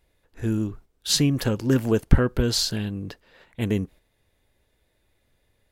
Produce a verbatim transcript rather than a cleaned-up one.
who seem to live with purpose and and in